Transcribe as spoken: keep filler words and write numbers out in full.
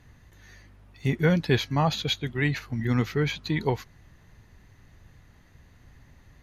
He earned his master's degree from University of